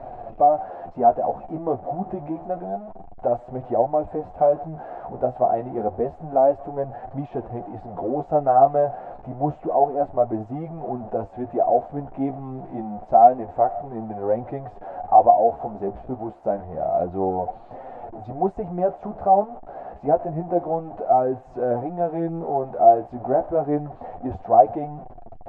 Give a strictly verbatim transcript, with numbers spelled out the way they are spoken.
Sie hatte auch immer gute Gegnerinnen, das möchte ich auch mal festhalten, und das war eine ihrer besten Leistungen. Misha Tate ist ein großer Name, die musst du auch erstmal besiegen, und das wird dir Aufwind geben in Zahlen, in Fakten, in den Rankings, aber auch vom Selbstbewusstsein her. Also sie muss sich mehr zutrauen. Sie hat den Hintergrund als äh, Ringerin und als Grapplerin. Ihr Striking